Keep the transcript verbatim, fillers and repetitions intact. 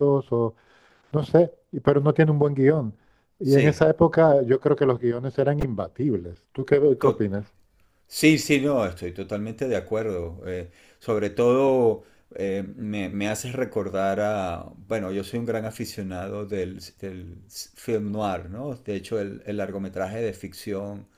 o no sé, y- pero no tiene un buen guión. Y en Sí. esa época yo creo que los guiones eran imbatibles. ¿Tú qué, qué To- opinas? Sí, sí, no, estoy totalmente de acuerdo. Eh, sobre todo eh, me, me haces recordar a, bueno, yo soy un gran aficionado del, del film noir, ¿no? De hecho, el, el largometraje de ficción